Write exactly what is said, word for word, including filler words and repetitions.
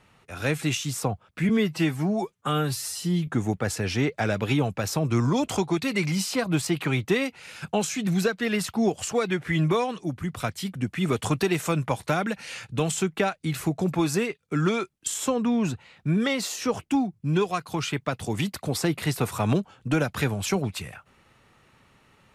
réfléchissant. Puis mettez-vous, ainsi que vos passagers, à l'abri en passant de l'autre côté des glissières de sécurité. Ensuite, vous appelez les secours, soit depuis une borne ou plus pratique, depuis votre téléphone portable. Dans ce cas, il faut composer le cent douze. Mais surtout, ne raccrochez pas trop vite, conseille Christophe Ramon de la prévention routière.